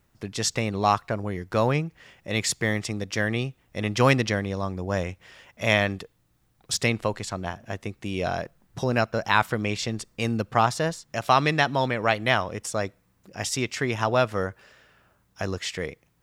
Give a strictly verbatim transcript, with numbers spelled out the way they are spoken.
They're just staying locked on where you're going and experiencing the journey and enjoying the journey along the way and staying focused on that. I think the uh, pulling out the affirmations in the process. If I'm in that moment right now, it's like I see a tree. However, I look straight.